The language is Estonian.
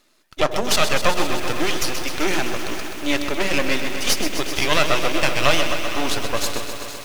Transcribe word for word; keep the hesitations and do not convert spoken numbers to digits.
Ja puusad ja tagumõtt on üldiselt ikka ühendatud, nii et kui mehele meeldib Disneyt, ei ole tal ka midagi laiemat puusade vastu.